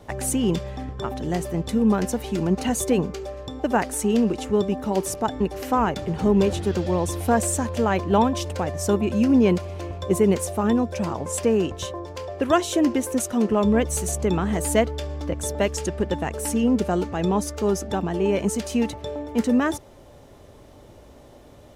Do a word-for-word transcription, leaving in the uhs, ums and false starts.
vaccine after less than two months of human testing. The vaccine, which will be called Sputnik five in homage to the world's first satellite launched by the Soviet Union, is in its final trial stage. The Russian business conglomerate Sistema has said it expects to put the vaccine developed by Moscow's Gamaleya Institute into mass